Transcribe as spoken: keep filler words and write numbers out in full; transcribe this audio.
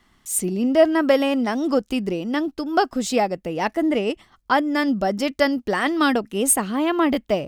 ಸಿಲಿಂಡರ್‌ನ ಬೆಲೆ ನಂಗ್ ಗೊತ್ತಿದ್ರೆ ನಂಗ್ ತುಂಬಾ ಖುಷಿ ಆಗತ್ತೆ ಯಾಕಂದ್ರೆ ಅದ್ ನನ್ ಬಜೆಟ್ ಅನ್ ಪ್ಲಾನ್ ಮಾಡೋಕೆ ಸಹಾಯ ಮಾಡತ್ತೆ.